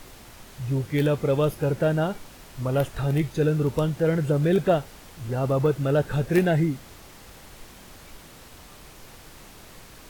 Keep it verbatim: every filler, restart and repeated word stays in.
युकेला प्रवास करताना मला स्थानिक चलन रूपांतरण जमेल का याबाबत मला खात्री नाही.